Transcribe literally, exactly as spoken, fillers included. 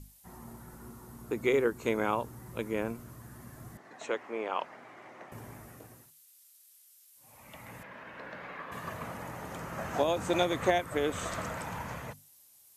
The gator came out again to check me out. Well, it's another catfish.